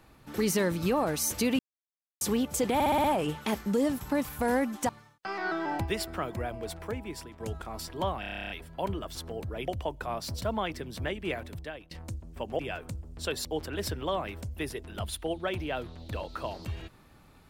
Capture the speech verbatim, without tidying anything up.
Reserve your studio suite today at live preferred dot com. This program was previously broadcast live on Love Sport Radio podcasts. Some items may be out of date. For more audio, so or to listen live, visit love sport radio dot com.